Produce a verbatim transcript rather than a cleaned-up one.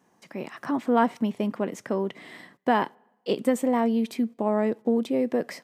degree. I can't for the life of me think what it's called, but it does allow you to borrow audiobooks